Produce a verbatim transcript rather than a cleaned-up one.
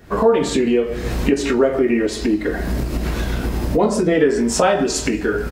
recording studio gets directly to your speaker. Once the data is inside the speaker,